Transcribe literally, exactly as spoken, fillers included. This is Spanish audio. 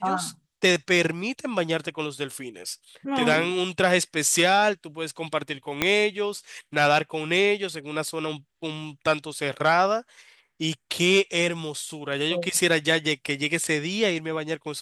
ellos ah. te permiten bañarte con los delfines. No. Te dan un traje especial, tú puedes compartir con ellos, nadar con ellos en una zona un, un tanto cerrada. Y qué hermosura. Ya yo quisiera ya que llegue ese día e irme a bañar con